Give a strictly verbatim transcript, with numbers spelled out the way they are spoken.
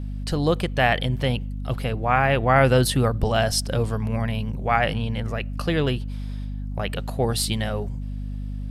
to look at that and think, okay, why why are those who are blessed over mourning? Why, I mean, it's like clearly, like, of course, you know,